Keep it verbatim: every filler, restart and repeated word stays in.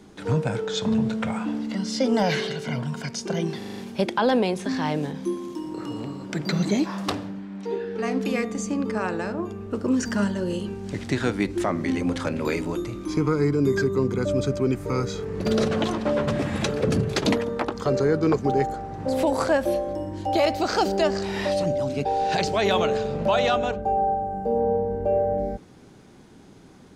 Doen nou werk sonder om te kla. Ek kan sien uh, julle verhouding vat streng. Het alle mense geheime. Hoe bedoel jy? Bly vir jou te sien, Carlo. Hoekom is Carlo hier? Ek die gewet familie moet genooi word. Sê vir Aiden ek sê congrats met sy twenty-first. Gaan sy dit doen of moet ek? Dis vol gif. Jy het vergiftig. Sanel, jy... Ek's baie jammer. Baie jammer.